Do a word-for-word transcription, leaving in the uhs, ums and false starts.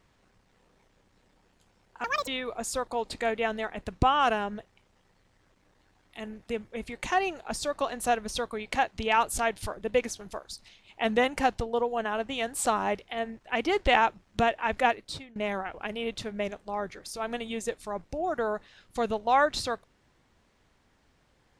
I want to do a circle to go down there at the bottom. And the, if you're cutting a circle inside of a circle, you cut the outside first, the biggest one first, and then cut the little one out of the inside. And I did that, but I've got it too narrow. I needed to have made it larger. So I'm going to use it for a border for the large circle.